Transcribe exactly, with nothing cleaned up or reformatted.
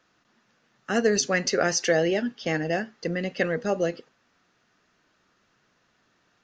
Others went to Australia, Canada, Dominican Republic.